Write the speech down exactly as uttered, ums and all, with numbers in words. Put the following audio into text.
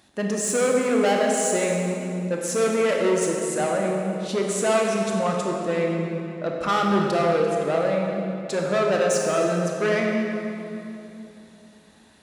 Then to Sylvia let us sing, that Sylvia is excelling, she excels each mortal thing, upon the dullest dwelling, to her let us garlands bring.